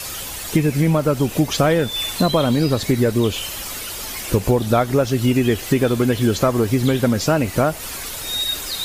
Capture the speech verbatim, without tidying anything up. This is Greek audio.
και τα τμήματα του Cookshire να παραμείνουν στα σπίτια τους. Το Port Douglas έχει ήδη δεχτεί εκατόν πενήντα χιλιοστά βροχής μέχρι τα μεσάνυχτα